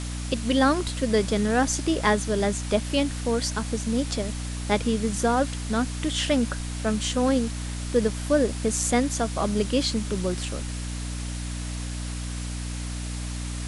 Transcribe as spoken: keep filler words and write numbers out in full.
It belonged to the generosity as well as defiant force of his nature that he resolved not to shrink from showing to the full his sense of obligation to Bulstrode.